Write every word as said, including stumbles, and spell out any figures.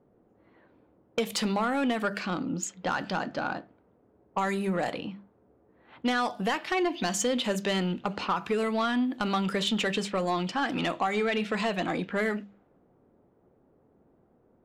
If tomorrow never comes, dot, dot, dot, are you ready? Now, that kind of message has been a popular one among Christian churches for a long time. You know, are you ready for heaven? Are you prayer?